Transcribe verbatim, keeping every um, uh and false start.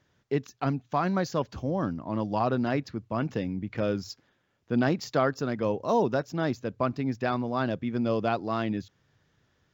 it's I'm find myself torn on a lot of nights with Bunting because the night starts and I go, oh, that's nice that Bunting is down the lineup, even though that line is